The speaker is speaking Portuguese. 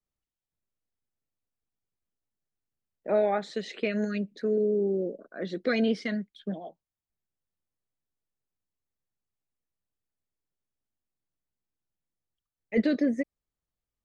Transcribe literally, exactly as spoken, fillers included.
Ou achas que é muito. Para o início é muito mal? Eu estou a dizer.